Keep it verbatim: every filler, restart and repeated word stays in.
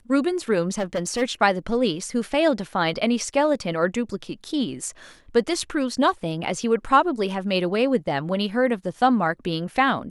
Ruben's rooms have been searched by the police, who failed to find any skeleton or duplicate keys, but this proves nothing, as he would probably have made away with them when he heard of the thumb mark being found.